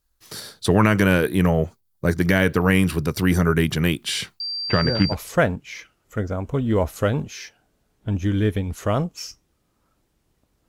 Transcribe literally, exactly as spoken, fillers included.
So we're not going to, you know, like the guy at the range with the three hundred H and H trying yeah. to keep it. French, for example, you are French and you live in France.